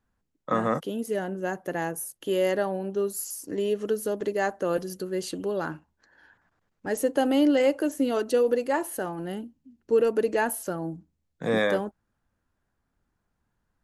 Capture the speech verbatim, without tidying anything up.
há Aham. quinze anos atrás, que era um dos livros obrigatórios do vestibular. Mas você também lê que, assim, ó, de obrigação, né? Por obrigação. É. Então,